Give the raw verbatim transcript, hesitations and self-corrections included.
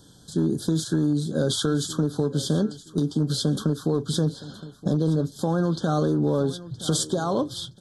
fisheries uh, surged twenty-four percent, eighteen percent, twenty-four percent, and then the final tally was, so scallops